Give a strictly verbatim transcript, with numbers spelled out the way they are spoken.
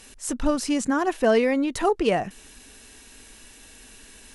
Suppose he is not a failure in Utopia.